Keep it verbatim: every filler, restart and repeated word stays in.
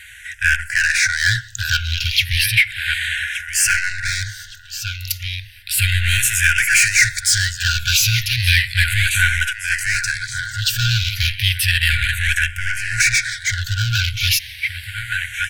árukeresője, elmondhatjuk azt is. Számomra, számomra, számomra ez az érdekes, hogy sok céggel beszéltem, meg, meg volt olyan, hogy, meg volt egy ügyfele, amikor pizzéria, vagy volt egy boltíros is, és amikor ő velük beszélt, és amikor ő velük beszélt,